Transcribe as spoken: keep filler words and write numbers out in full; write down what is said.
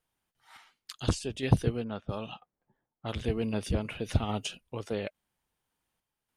Astudiaeth ddiwinyddol ar ddiwinyddion rhyddhad o dde.